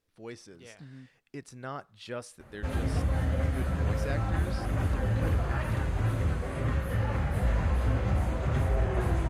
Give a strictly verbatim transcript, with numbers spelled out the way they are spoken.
voices. Yeah. Mm-hmm. It's not just that they're just good voice actors, but they're good actors.